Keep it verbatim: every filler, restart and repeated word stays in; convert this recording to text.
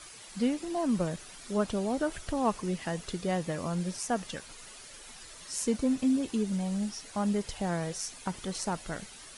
Do you remember what a lot of talk we had together on this subject? Sitting in the evenings on the terrace after supper,